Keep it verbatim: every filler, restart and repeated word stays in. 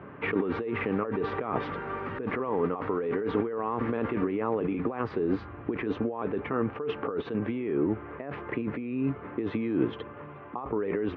Visualization are discussed. The drone operators wear augmented reality glasses, which is why the term first-person view, F P V, is used. Operators